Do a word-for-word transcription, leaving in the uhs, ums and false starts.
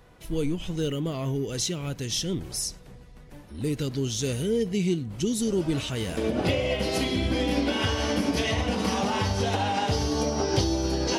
ويحضر معه أشعة الشمس لتضج هذه الجزر بالحياة.